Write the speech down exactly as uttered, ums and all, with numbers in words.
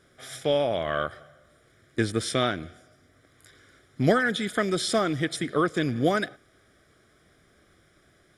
far is the sun. More energy from the sun hits the Earth in one